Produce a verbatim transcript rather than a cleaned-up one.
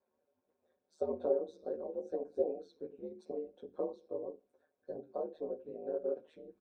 Sometimes I overthink things, which leads me to postpone and ultimately never achieve